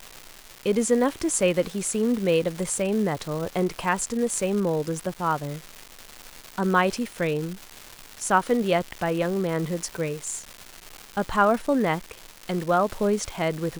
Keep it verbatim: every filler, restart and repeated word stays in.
It is enough to say that he seemed made of the same metal and cast in the same mold as the Father. A mighty frame, softened yet by young manhood's grace. A powerful neck, and well-poised head with